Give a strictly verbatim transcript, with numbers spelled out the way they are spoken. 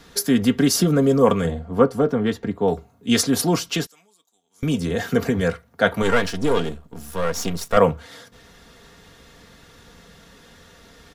депрессивно-минорные. Вот в этом весь прикол. Если слушать чисто музыку в миди, например, как мы раньше делали в семьдесят втором,